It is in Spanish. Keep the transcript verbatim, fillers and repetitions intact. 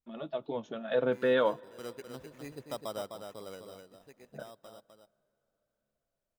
Bueno, tal como suena, R P O. Pero que, no sé si dice está para consola, ¿verdad? Dice que está para, para